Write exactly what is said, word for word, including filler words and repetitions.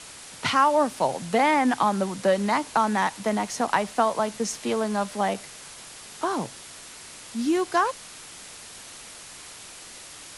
powerful. Then on the the neck on that the next hill, I felt like this feeling of like, oh, you got